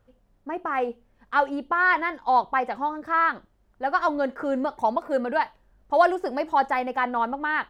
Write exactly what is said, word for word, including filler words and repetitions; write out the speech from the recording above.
ไม่ไปเอาอีป้านั่นออกไปจากห้องข้างๆแล้วก็เอาเงินคืนของเมื่อคืนมาด้วยเพราะว่ารู้สึกไม่พอใจในการนอนมาก